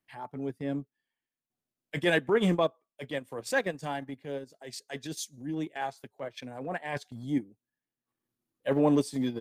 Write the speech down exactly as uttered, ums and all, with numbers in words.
happen with him. Again, I bring him up again for a second time because I, I just really asked the question, and I want to ask you, everyone listening to